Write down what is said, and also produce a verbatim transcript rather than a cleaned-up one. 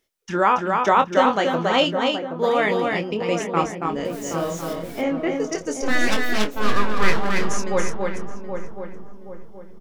drop drop, drop them drop like them a mic like mic blower, and I think they stopped it. So, and this is just a smash on sports sports sports sports sports.